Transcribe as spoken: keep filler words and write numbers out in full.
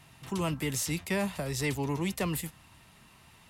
poloany Belzika izay voaroroy tamin'ny